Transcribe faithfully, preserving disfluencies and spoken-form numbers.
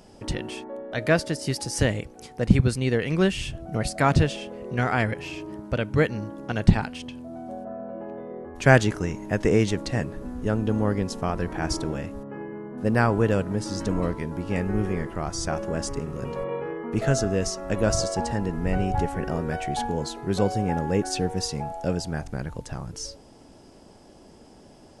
heritage. Augustus used to say that he was neither English, nor Scottish, nor Irish, but a Briton unattached. Tragically, at the age of ten, young De Morgan's father passed away. The now widowed Missus De Morgan began moving across southwest England. Because of this, Augustus attended many different elementary schools, resulting in a late surfacing of his mathematical talents.